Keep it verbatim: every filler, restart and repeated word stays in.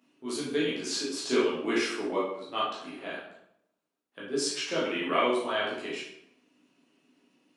It was in vain to sit still and wish for what was not to be had, and this extremity roused my application.